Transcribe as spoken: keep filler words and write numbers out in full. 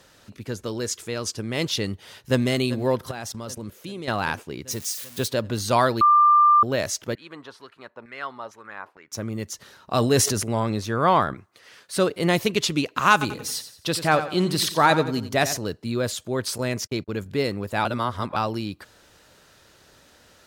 because the list fails to mention the many world-class Muslim female athletes. It's just a bizarrely list. But even just looking at the male Muslim athletes, I mean, it's a list as long as your arm. So, and I think it should be obvious just how indescribably desolate the U S sports landscape would have been without a Muhammad Ali.